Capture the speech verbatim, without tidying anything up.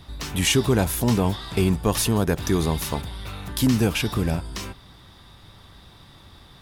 Du chocolat fondant et une portion adaptée aux enfants. Kinder Chocolat,